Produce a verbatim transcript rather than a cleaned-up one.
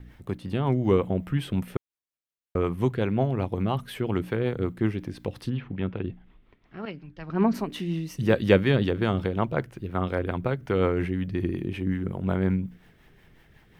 quotidien où, heu, en plus on me fait, heu, vocalement la remarque sur le fait, heu, que j'étais sportif ou bien taillé. Ah ouais, donc tu as vraiment senti Il y a il y avait il y avait un réel impact. Il y avait un réel impact, heu, j'ai eu des j'ai eu on m'a même